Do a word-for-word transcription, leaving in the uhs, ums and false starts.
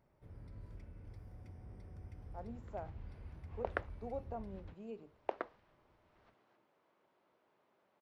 Алиса, хоть кто-то мне верит.